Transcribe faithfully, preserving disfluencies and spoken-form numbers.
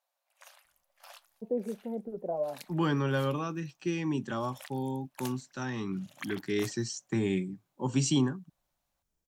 ¿Qué te hiciste en tu trabajo? Bueno, la verdad es que mi trabajo consta en lo que es este oficina.